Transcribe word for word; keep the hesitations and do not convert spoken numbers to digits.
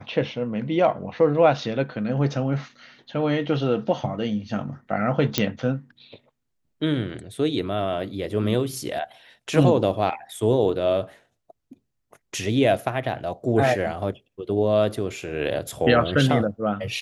确实没必要。我说实话，写了可能会成为成为就是不好的影响嘛，反而会减分。嗯，所以嘛，也就没有写。之后嗯，的话，所有的职业发展的故哎，事，然后差不多就是比较顺利从上了是吧？